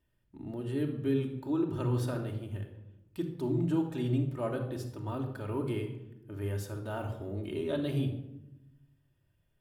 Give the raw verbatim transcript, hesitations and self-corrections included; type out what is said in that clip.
मुझे बिलकुल भरोसा नहीं है कि तुम जो क्लीनिंग प्रोडक्ट इस्तेमाल करोगे वे असरदार होंगे या नहीं।